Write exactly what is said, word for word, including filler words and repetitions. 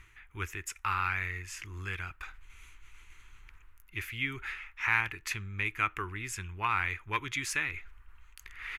with its eyes lit up. If you had to make up a reason why, what would you say?